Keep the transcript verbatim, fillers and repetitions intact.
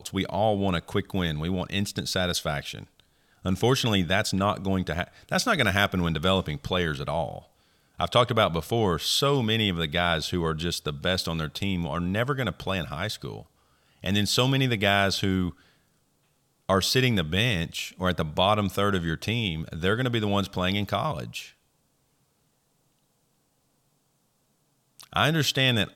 We all want a quick win. We want instant satisfaction. Unfortunately, that's not going to ha- that's not going to happen when developing players at all. I've talked about before, so many of the guys who are just the best on their team are never going to play in high school. And then so many of the guys who are sitting the bench or at the bottom third of your team, they're going to be the ones playing in college. I understand that